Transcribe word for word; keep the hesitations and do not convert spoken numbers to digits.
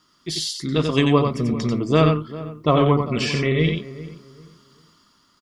Is tella tɣiwant n tnebda, taɣiwant n ccmini?